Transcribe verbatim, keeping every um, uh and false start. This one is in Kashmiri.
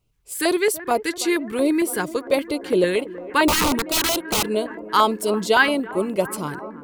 سروسہِ پتہٕ چھِ برٛونٛہمہِ صفہٕ پٮ۪ٹھٕ کھلٲڑۍ پننٮ۪ن مقرر کرنہٕ آمژن جاین کُن گژھان۔